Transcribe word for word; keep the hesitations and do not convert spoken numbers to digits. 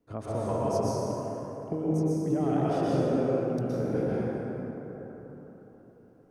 Kraftraum aus. Und ja, ich... Äh,